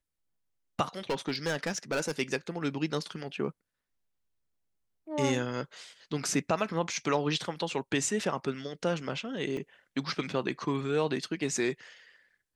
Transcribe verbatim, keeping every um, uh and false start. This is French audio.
Par contre, lorsque je mets un casque, bah là, ça fait exactement le bruit d'instrument, tu vois. Et Ouais. euh, donc c'est pas mal, comme exemple, je peux l'enregistrer en même temps sur le P C, faire un peu de montage, machin, et du coup je peux me faire des covers, des trucs, et c'est